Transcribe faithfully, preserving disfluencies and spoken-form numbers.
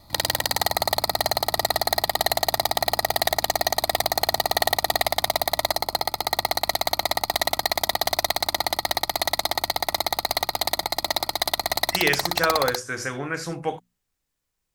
Sí, he escuchado, este, según es un poco